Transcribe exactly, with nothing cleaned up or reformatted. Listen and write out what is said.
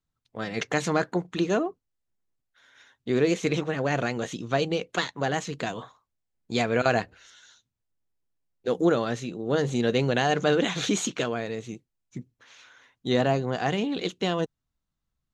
Bueno, el caso más complicado, yo creo que sería una weá de rango, así, vaine, pa, balazo y cago. Ya, pero ahora, no, uno, así, bueno, si no tengo nada de armadura física, weón, así. Y ahora, como- ahora el, el tema